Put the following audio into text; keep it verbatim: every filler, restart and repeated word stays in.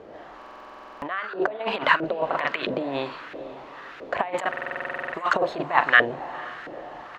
หน้านี้ก็ยังเห็นทำตัวปกติดีใครจะว่าเขาคิดแบบนั้น